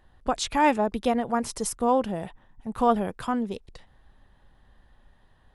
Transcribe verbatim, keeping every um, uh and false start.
Bochkova began at once to scold her and call her a convict.